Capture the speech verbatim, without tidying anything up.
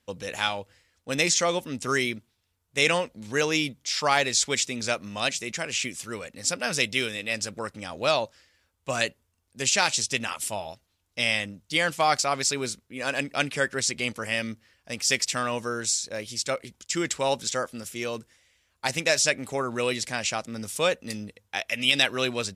a little bit, how when they struggle from three, they don't really try to switch things up much. They try to shoot through it. And sometimes they do, and it ends up working out well. But the shots just did not fall. And De'Aaron Fox obviously was you know, an uncharacteristic game for him. I think six turnovers. Uh, he start two of twelve to start from the field. I think that second quarter really just kind of shot them in the foot. And in the end, that really was a